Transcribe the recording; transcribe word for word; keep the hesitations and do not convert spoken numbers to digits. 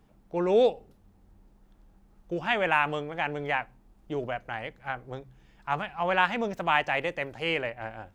กูรู้กูให้เวลามึงแล้วกันมึงอยากอยู่แบบไหนอ่ะมึงเอาเอาเวลาให้มึงสบายใจได้เต็มที่เลยเออ